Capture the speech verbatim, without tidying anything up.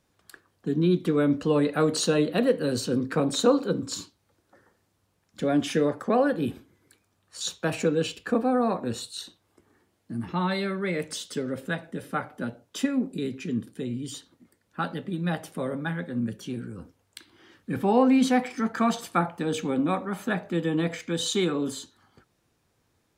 the need to employ outside editors and consultants to ensure quality, specialist cover artists, and higher rates to reflect the fact that two agent fees had to be met for American material. If all these extra cost factors were not reflected in extra sales,